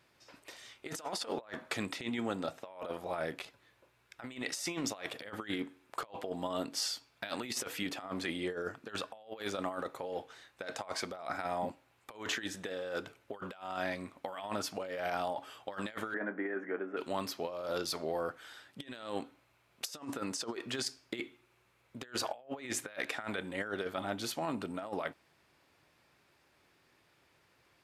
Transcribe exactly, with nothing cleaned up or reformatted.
It's also like continuing the thought of like, I mean, it seems like every couple months, at least a few times a year, there's always an article that talks about how poetry's dead or dying or on its way out or never going to be as good as it once was, or, you know, something. So it just, it, there's always that kind of narrative. And I just wanted to know, like,